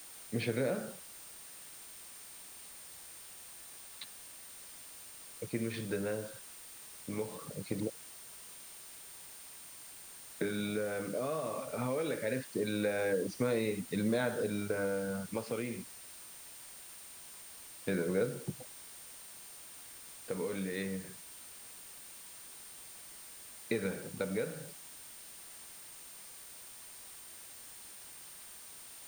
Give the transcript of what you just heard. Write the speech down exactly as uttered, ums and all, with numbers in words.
مش الرئة. اكيد مش الدماغ. المخ اكيد لا. ال اه هقول لك عرفت ال اسمها ايه، المعد، المصارين. ايه ده بجد؟ طب قول لي ايه. ايه ده ده بجد؟